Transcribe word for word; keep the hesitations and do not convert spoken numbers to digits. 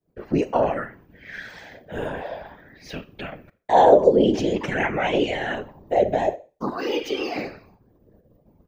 We are. Uh, so dumb. Oh, Luigi, can I have my uh, bed back? Luigi!